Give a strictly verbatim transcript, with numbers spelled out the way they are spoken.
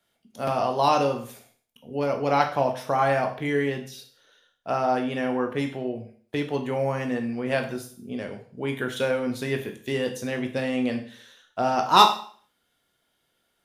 uh, a lot of what what I call tryout periods. Uh, you know, where people people join and we have this, you know, week or so and see if it fits and everything. And uh, I